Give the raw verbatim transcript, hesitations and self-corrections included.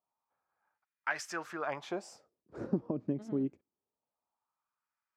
I still feel anxious about next mm-hmm. week.